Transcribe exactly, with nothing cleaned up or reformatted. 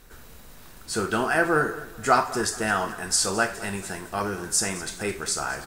So don't ever drop this down and select anything other than same as paper size.